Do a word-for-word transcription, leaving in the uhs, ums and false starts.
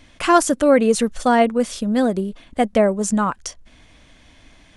Kao's authorities replied with humility that there was not.